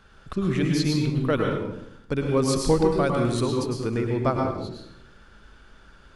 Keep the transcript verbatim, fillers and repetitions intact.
conclusion seemed incredible, but it was supported by the results of the naval battles.